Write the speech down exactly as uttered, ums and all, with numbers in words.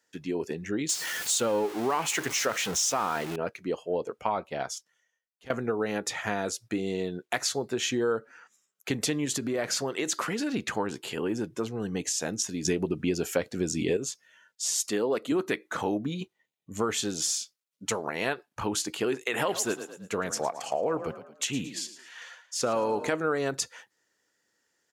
to deal with injuries. So roster construction aside, you know, that could be a whole other podcast. Kevin Durant has been excellent this year, continues to be excellent. It's crazy that he tore his Achilles. It doesn't really make sense that he's able to be as effective as he is. Still, like you looked at Kobe versus Durant post Achilles. It helps, it helps that, that Durant's a lot taller, but, but geez. So Kevin Durant